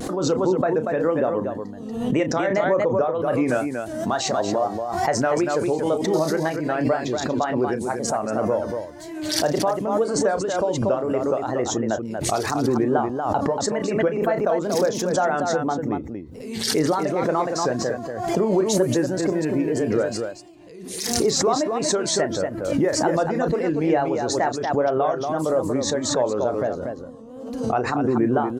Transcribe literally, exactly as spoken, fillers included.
was approved by the federal government. The entire network of Darul Madina, mashallah, has now reached a total of two hundred ninety-nine branches combined within Pakistan and abroad. A department was established called Darul Ifta Ahl Sunnat. Alhamdulillah, approximately twenty-five thousand questions are answered monthly. Islamic Economic Center, through which the business community is addressed. Islamic Research Center. Yes, Al-Madinatul Ilmiya was established where a large number of research scholars are present. Alhamdulillah.